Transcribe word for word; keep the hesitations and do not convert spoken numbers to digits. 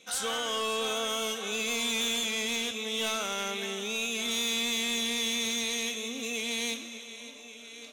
إسرائيل يعني